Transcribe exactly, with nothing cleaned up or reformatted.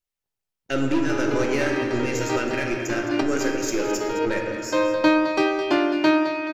Em Dina la Goya només es van realitzar dues edicions completes.